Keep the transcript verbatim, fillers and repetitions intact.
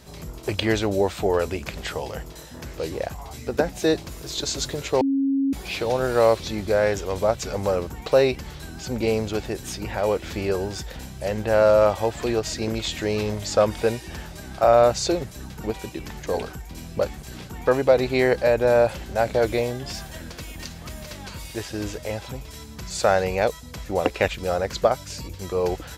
a Gears of War four Elite controller. But yeah, but that's it. It's just this controller, showing it off to you guys. I'm about to, I'm gonna play some games with it, see how it feels, and uh, hopefully you'll see me stream something uh, soon with the new controller. But for everybody here at uh, Knockout Games, this is Anthony signing out. If you want to catch me on Xbox, you can go